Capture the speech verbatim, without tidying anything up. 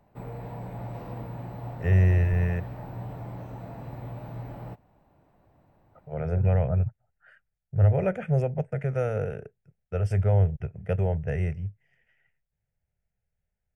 إيه، هو لازم ورقة وقلم. ما انا بقول لك احنا ظبطنا كده دراسة الجدوى الجدوى المبدئية دي.